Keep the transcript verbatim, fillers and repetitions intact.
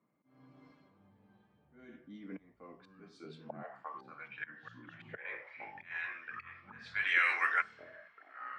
Good evening, folks. This is Mark from Southern Care Workers Training, and in this video we're going to